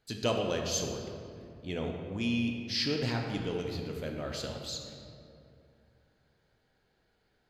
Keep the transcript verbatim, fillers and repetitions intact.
It's a double-edged sword. You know, we should have the ability to defend ourselves.